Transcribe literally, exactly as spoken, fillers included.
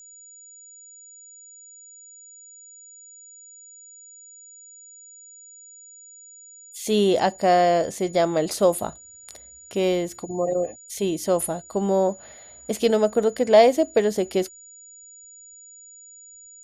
Sí, acá se llama el sofá, que es como, sí, sofá, como, es que no me acuerdo qué es la S, pero sé que es